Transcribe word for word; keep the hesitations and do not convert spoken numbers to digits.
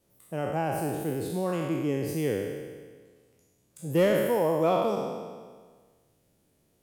And our passage for this morning begins here. Therefore, welcome.